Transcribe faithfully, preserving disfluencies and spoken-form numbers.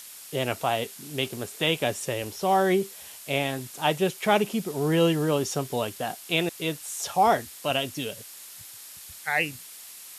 And if I make a mistake, I say I'm sorry. And I just try to keep it really, really simple like that. And it's hard, but I do it. I